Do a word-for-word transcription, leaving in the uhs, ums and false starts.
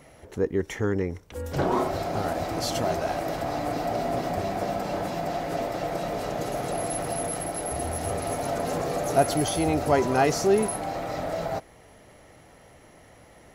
that you're turning. All right, let's try that. That's machining quite nicely.